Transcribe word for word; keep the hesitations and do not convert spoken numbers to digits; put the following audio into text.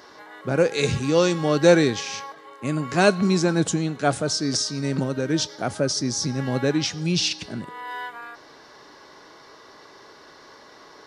برای احیای مادرش اینقدر میزنه تو این قفسه سینه مادرش، قفسه سینه مادرش میشکنه.